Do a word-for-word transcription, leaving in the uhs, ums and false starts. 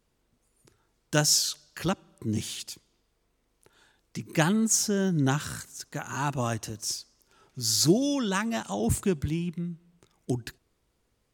Das klappt nicht. Die ganze Nacht gearbeitet, so lange aufgeblieben und